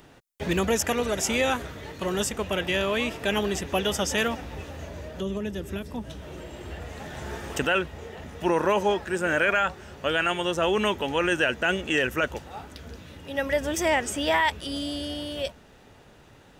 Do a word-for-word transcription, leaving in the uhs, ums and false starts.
Mi nombre es Carlos García, pronóstico para el día de hoy, gana Municipal dos a cero, dos goles del Flaco. ¿Qué tal? Puro rojo, Cristian Herrera, hoy ganamos dos a uno con goles de Altán y del Flaco. Mi nombre es Dulce García y